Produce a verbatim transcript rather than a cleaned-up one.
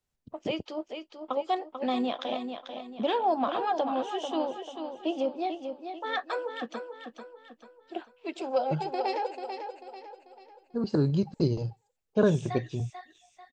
Waktu itu, aku kan nanya kayak, Bella mau maam atau mau susu? Dia jawabnya, maam gitu. Udah, lucu banget. Dia bisa gitu ya, keren tuh kucing.